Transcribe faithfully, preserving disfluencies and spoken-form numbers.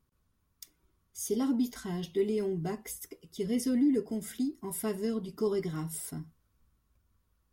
C'est l'arbitrage de Léon Bakst qui résolut le conflit en faveur du chorégraphe.